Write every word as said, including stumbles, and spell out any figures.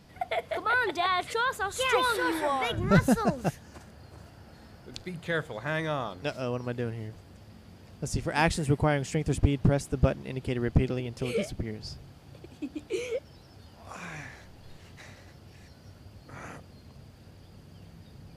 Come on, Dad, show us how strong yeah, you are. Big muscles. Be careful, hang on. Uh-oh, what am I doing here? Let's see, for actions requiring strength or speed, press the button indicated repeatedly until it disappears.